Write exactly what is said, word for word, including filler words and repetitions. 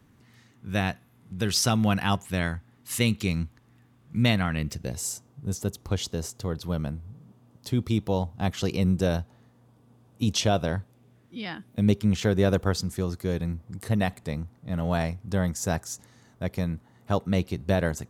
that there's someone out there thinking men aren't into this. Let's, let's push this towards women. Two people actually into each other. Yeah. And making sure the other person feels good and connecting in a way during sex that can help make it better. It's like,